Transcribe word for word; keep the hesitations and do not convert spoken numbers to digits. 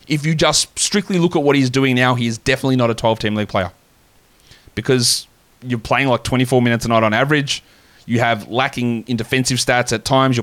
if you just strictly look at what he's doing now, he is definitely not a twelve-team league player. Because you're playing like twenty-four minutes a night on average. You have lacking in defensive stats at times. You're